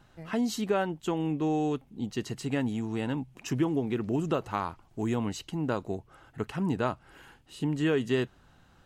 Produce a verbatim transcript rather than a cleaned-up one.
네. 한 시간 정도 이제 재채기한 이후에는 주변 공기를 모두 다, 다 오염을 시킨다고 이렇게 합니다. 심지어 이제